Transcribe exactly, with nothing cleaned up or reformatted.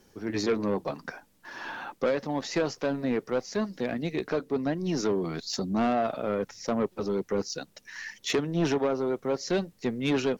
Резервного банка. Поэтому все остальные проценты, они как бы нанизываются на этот самый базовый процент. Чем ниже базовый процент, тем ниже